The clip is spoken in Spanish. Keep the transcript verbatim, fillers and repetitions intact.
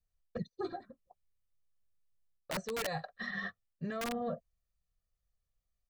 basura. No,